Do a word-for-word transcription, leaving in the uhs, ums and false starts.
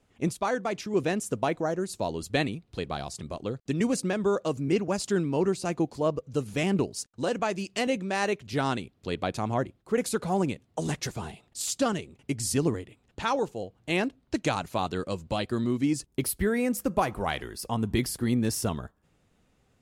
Inspired by true events, The Bike Riders follows Benny, played by Austin Butler, the newest member of Midwestern motorcycle club The Vandals, led by the enigmatic Johnny, played by Tom Hardy. Critics are calling it electrifying, stunning, exhilarating, powerful, and the godfather of biker movies. Experience The Bike Riders on the big screen this summer.